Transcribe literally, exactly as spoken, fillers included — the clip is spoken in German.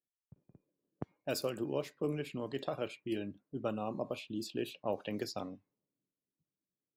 Er sollte ursprünglich nur Gitarre spielen, übernahm aber schließlich auch den Gesang.